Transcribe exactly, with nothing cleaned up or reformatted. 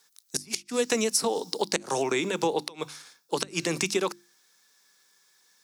Zjišťujete něco o té roli nebo o, tom, o té identitě, do